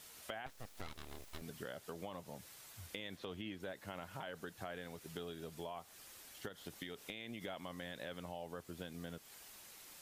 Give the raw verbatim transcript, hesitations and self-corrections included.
fast in the draft, or one of them. And so he is that kind of hybrid tight end with the ability to block, stretch the field. And you got my man Evan Hall representing Minnesota.